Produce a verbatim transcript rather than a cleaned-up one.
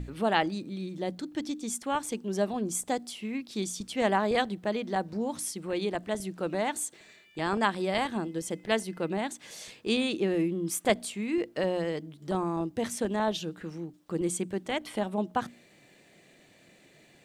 Voilà, li, li, la toute petite histoire, c'est que nous avons une statue qui est située à l'arrière du Palais de la Bourse. Si vous voyez la place du Commerce, il y a un arrière de cette place du Commerce et euh, une statue euh, d'un personnage que vous connaissez peut-être, fervent partisane